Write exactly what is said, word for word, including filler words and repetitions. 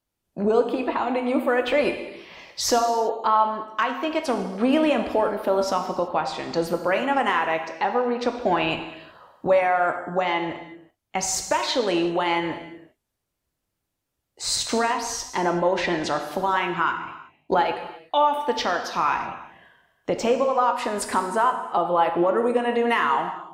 we'll keep hounding you for a treat. So um, I think it's a really important philosophical question. Does the brain of an addict ever reach a point where when, especially when stress and emotions are flying high, like off the charts high, the table of options comes up of like, what are we going to do now?